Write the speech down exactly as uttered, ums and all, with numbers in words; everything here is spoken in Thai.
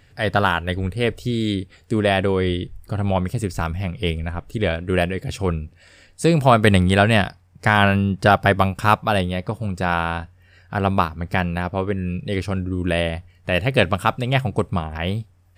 ไอตลาดในกรุงเทพที่ดูแลโดยกทมมีแค่สิบสามแห่งเองนะครับที่เหลือดูแลโดยเอกชนซึ่งพอมันเป็นอย่างนี้แล้วเนี่ยการจะไปบังคับอะไรเงี้ยก็คงจะลำบากเหมือนกันนะครับเพราะเป็นเอกชนดูแลแต่ถ้าเกิดบังคับในแง่ของกฎหมาย